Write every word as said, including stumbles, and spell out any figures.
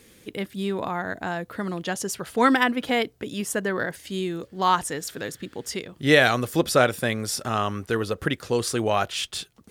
If you are a criminal justice reform advocate, but you said there were a few losses for those people too. Yeah, on the flip side of things, um, there was a pretty closely watched